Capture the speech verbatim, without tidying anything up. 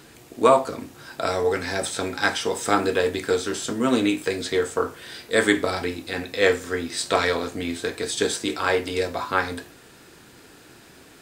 welcome. Uh, we're going to have some actual fun today because there's some really neat things here for everybody and every style of music. It's just the idea behind